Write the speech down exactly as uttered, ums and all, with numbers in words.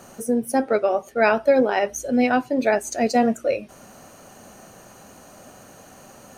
was inseparable throughout their lives and they often dressed identically.